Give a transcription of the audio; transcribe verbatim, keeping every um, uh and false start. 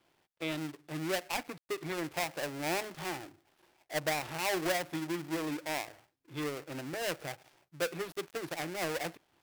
And, and yet I could sit here and talk a long time about how wealthy we really are here in America. But here's the truth. I know I,